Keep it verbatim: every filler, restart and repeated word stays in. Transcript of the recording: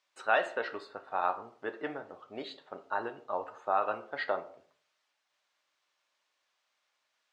Das Reißverschlussverfahren wird immer noch nicht von allen Autofahrern verstanden.